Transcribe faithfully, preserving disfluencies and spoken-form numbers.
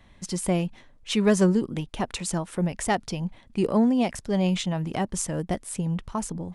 to say, she resolutely kept herself from accepting the only explanation of the episode that seemed possible.